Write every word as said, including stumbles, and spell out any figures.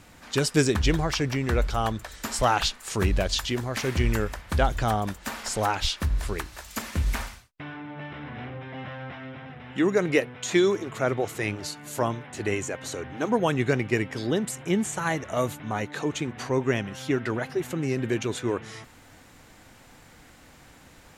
Just visit jimharshawjr.com slash free. That's jimharshawjr.com slash free. You're going to get two incredible things from today's episode. Number one, you're going to get a glimpse inside of my coaching program and hear directly from the individuals who are